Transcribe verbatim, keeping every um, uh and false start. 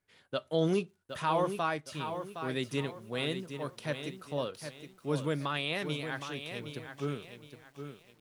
The only the Power only, Five team Power Five where they didn't Power win they didn't or kept win, it close kept it was when Miami was when actually Miami came to boom.